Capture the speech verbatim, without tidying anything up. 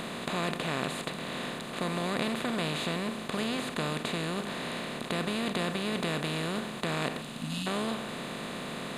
podcast. For more information, please go to w w w dot